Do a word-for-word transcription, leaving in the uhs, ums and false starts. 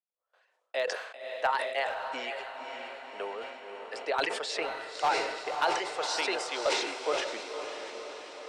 at der er ikke noget. Altså, det er aldrig for sent. Nej, det er aldrig for sent at sige undskyld.